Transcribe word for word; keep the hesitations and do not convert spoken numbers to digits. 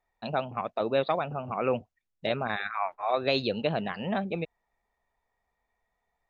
bản thân họ tự bêu xấu bản thân họ luôn, để mà họ, họ gây dựng cái hình ảnh đó, giống như